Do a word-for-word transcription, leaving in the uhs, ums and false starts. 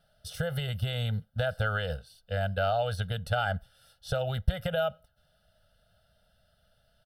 trivia game that there is, and uh, always a good time. So we pick it up